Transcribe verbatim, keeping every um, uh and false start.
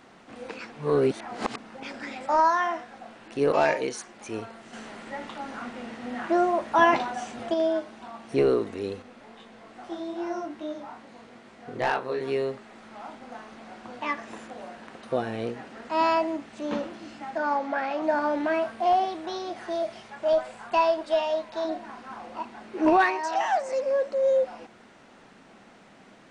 Uy. R. Q R S T. Q R S T. U V. U V. W. X. Y. N G. No my no my A B C six ten J K. One thousand.